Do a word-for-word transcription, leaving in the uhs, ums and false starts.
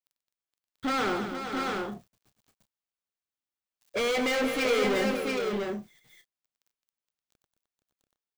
Hum, hum. Ei, meu filho, meu filho.